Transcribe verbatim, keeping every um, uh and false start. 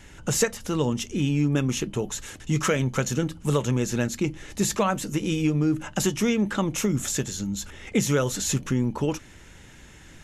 are set to launch E U membership talks. Ukraine President Volodymyr Zelensky describes the E U move as a dream come true for citizens. Israel's Supreme Court